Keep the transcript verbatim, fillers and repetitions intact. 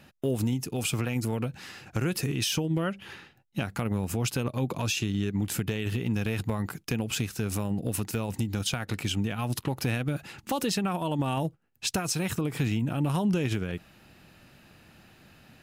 of niet, of ze verlengd worden. Rutte is somber. Ja, kan ik me wel voorstellen. Ook als je je moet verdedigen in de rechtbank ten opzichte van of het wel of niet noodzakelijk is om die avondklok te hebben. Wat is er nou allemaal staatsrechtelijk gezien aan de hand deze week?